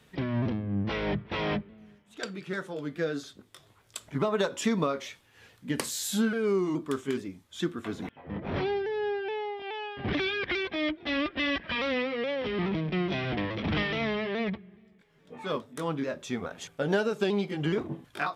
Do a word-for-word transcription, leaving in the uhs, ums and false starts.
Just got to be careful because if you bump it up too much, it gets super fizzy, super fizzy. So, don't want to do that too much. Another thing you can do, out